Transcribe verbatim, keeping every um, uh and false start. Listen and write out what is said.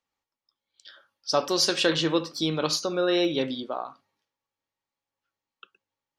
Zato se však život tím roztomilěji jevívá.